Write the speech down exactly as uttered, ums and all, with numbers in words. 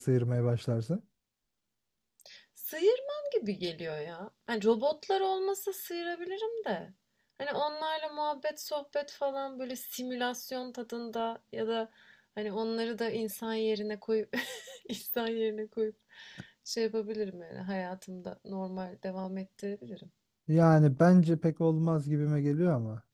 sıyırmaya başlarsın? Sıyırmam gibi geliyor ya. Hani robotlar olmasa sıyırabilirim de. Hani onlarla muhabbet, sohbet falan böyle simülasyon tadında ya da hani onları da insan yerine koyup insan yerine koyup şey yapabilirim yani hayatımda normal devam ettirebilirim. Yani bence pek olmaz gibime geliyor ama.